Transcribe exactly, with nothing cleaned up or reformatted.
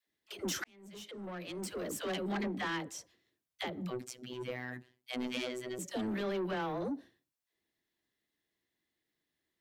can transition more into it. So I wanted that that book to be there, and it is, and it's done really well.